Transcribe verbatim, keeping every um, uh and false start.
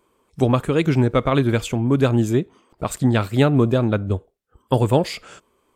Vous remarquerez que je n'ai pas parlé de version modernisée, parce qu'il n'y a rien de moderne là-dedans. En revanche,